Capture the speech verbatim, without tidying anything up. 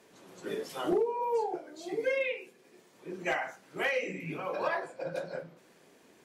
Woo! This guy's crazy. You know what?